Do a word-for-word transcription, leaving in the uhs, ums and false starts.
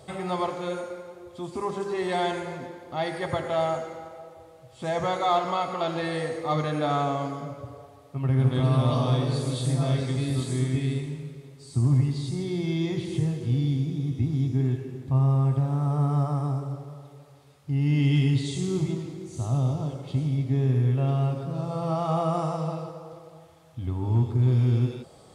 ർക്ക് ശുശ്രൂഷ ചെയ്യാൻ അയക്കപ്പെട്ട സേവക ആത്മാക്കളല്ലേ അവരെല്ലാം. നമ്മുടെ സുവിശേഷ ഗീതികൾ പാടാം, യേശുവിൻ സാക്ഷികളാകാം ലോക